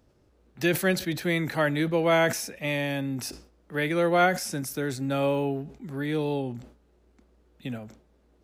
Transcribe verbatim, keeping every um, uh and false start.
difference between carnauba wax and regular wax, since there's no real, you know,